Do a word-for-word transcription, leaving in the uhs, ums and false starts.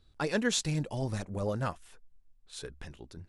"I understand all that well enough," said Pendleton.